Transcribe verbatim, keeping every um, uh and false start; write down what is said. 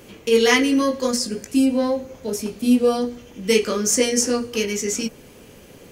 el ánimo constructivo, positivo, de consenso que necesita.